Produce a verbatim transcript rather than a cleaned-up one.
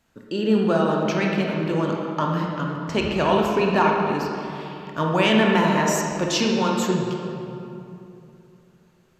eating well, I'm drinking, I'm doing, I'm, I'm taking care of all the free doctors, I'm wearing a mask, but you want to